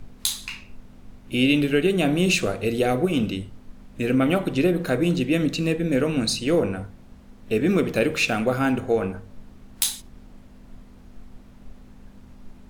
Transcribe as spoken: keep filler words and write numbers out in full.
Irindiro ry'enyamaishwa erya Bwindi nirimanywa kugira ebika bingi by'emiti n'ebimera omunsi yoona ebimwe bitari kushangwa ahandi hoona.